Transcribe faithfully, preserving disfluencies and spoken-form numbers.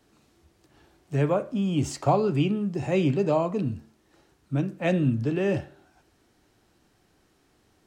Det var iskald vind hele dagen, men endelig